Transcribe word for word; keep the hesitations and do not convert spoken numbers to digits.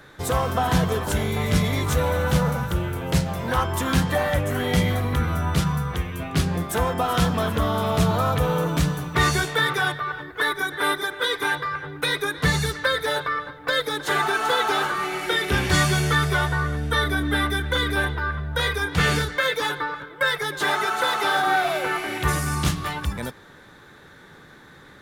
Told by the teacher not to daydream. Told by my mother, be good, be good, be good, be good, be good, be good, be good, be good, be good, be good, be good, be good, be good, be good, be good, be good, be good, be good, be good, be good, be good, be good, check it, check it.